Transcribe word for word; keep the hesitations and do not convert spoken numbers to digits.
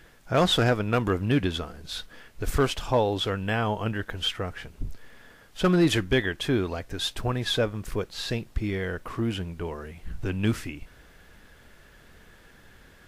I also have a number of new designs. The first hulls are now under construction. Some of these are bigger too, like this twenty-seven foot Saint Pierre cruising dory, the Newfie.